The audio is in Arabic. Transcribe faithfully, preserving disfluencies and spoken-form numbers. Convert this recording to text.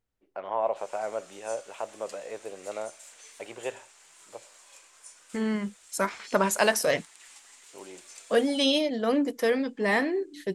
انا هعرف اتعامل بيها لحد ما ابقى قادر ان انا اجيب غيرها. بس. امم صح. طب هسألك سؤال. قولي لي. قولي long term plan في